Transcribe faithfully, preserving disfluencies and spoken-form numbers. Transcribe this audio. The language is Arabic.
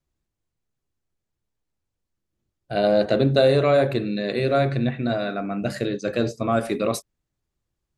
آه طب انت ايه رايك ان ايه رايك ان احنا لما ندخل الذكاء الاصطناعي في دراسه